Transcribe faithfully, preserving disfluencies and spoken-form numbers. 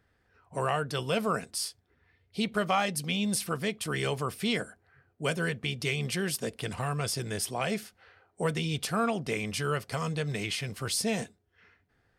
or our deliverance. He provides means for victory over fear, whether it be dangers that can harm us in this life or the eternal danger of condemnation for sin.